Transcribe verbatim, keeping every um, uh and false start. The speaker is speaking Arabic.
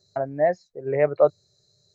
على الناس اللي هي بتقضي